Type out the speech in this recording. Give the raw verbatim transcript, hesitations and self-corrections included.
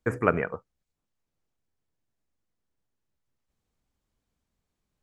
es planeado.